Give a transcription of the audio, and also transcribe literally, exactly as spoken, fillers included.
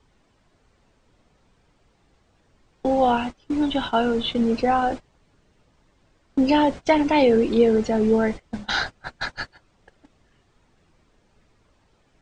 哇，听上去好有趣！你知道，你知道加拿大有也有个叫 York 的吗？